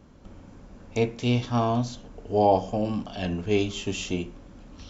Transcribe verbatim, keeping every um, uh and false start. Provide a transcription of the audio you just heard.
Etude House Woh Hup and Hei Sushi